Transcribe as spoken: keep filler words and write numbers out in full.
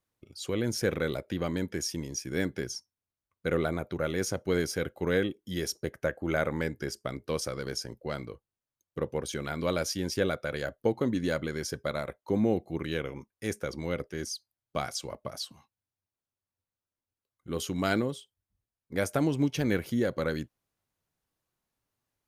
Suelen ser relativamente sin incidentes, pero la naturaleza puede ser cruel y espectacularmente espantosa de vez en cuando, proporcionando a la ciencia la tarea poco envidiable de separar cómo ocurrieron estas muertes paso a paso. Los humanos gastamos mucha energía para evitar